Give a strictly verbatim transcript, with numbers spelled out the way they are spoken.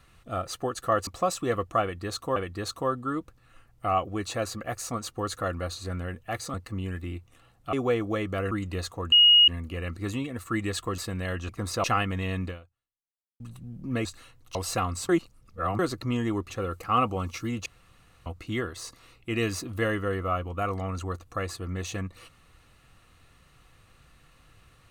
uh, sports cards. Plus, we have a private Discord, private Discord group, uh, which has some excellent sports card investors in there, an excellent community. Uh, way, way, way better free Discord and get in, because you get a free Discord in there, just themselves chiming in to make it sound free. There's a community where each other are accountable and treat each other peers. It is very, very valuable. That alone is worth the price of admission.